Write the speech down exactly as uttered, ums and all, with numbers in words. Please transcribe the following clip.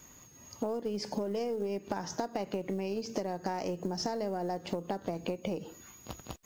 और इस खोले हुए पास्ता पैकेट में इस तरह का एक मसाले वाला छोटा पैकेट है।